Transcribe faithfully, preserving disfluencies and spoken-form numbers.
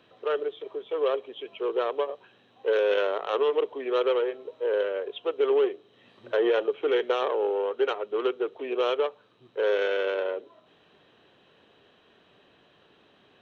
prime ministerku isagoo halkiisa jooga ama ama markuu yimaadaba in isbedel weyn ayaanu filaynaa oo dhinaca dawladda ku yimaada